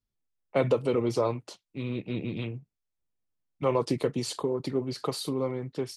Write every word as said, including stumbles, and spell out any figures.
È davvero pesante. Mh, mh, mh, mh. No, no, ti capisco ti capisco assolutamente.